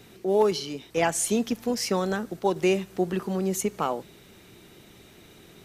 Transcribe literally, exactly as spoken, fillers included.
Hoje é assim que funciona o poder público municipal.